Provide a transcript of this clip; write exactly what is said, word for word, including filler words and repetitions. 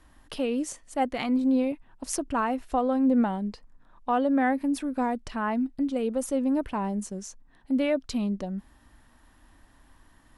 Case, said the engineer, of supply following demand. All Americans regard time and labor-saving appliances, and they obtained them.